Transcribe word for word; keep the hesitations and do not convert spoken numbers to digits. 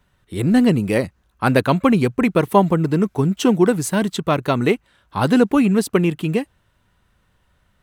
என்னங்க நீங்க! அந்த கம்பெனி எப்படி பெர்ஃபார்ம் பண்ணுதுன்னு கொஞ்சம் கூட விசாரிச்சு பார்க்காமலே அதுல போய் இன்வெஸ்ட் பண்ணிருக்கீங்க.